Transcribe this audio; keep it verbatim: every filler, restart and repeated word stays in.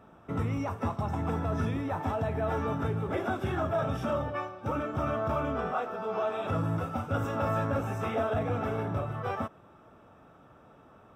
A paz se contagia, alegra o meu peito. Então tira o pé no chão, pule, pule, pule no baita do Baianão. Dance, dance, dance, se alegra meu irmão.